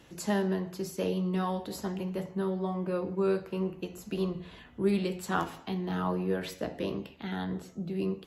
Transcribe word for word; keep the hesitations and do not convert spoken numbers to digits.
determined to say no to something that's no longer working. It's been really tough, and now you're stepping and doing